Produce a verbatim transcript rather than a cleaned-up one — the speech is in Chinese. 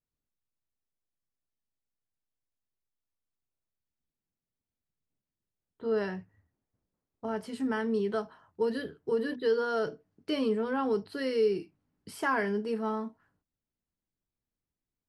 对，哇，其实蛮迷的。我就我就觉得电影中让我最吓人的地方，